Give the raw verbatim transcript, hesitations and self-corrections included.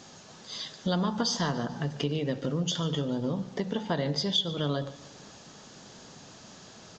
La mà passada adquirida per un sol jugador té preferència sobre la